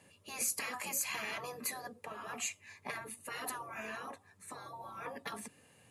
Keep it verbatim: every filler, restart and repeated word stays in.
He stuck his head into the bunch and felt around for one of